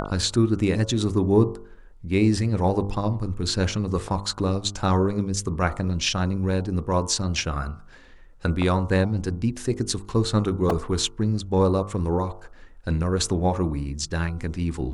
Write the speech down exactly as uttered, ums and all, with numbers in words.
I stood at the edges of the wood, gazing at all the pomp and procession of the foxgloves towering amidst the bracken and shining red in the broad sunshine, and beyond them into deep thickets of close undergrowth where springs boil up from the rock and nourish the water weeds, dank and evil,